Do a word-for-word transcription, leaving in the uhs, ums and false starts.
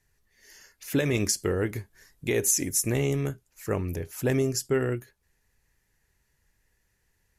Flemingsburg gets its name from the Flemingsburg